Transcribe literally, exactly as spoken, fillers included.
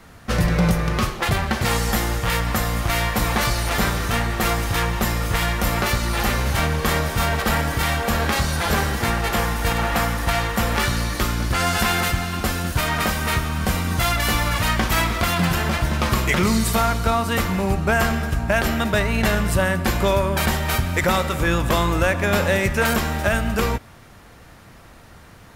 Ik loeit vaak als ik moe ben en mijn benen zijn te kort. Ik hou te veel van lekker eten en doe